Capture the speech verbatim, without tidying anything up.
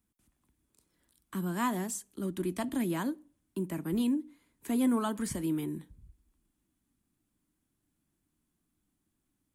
A vegades, l'autoritat reial, intervenint, feia anul·lar el procediment.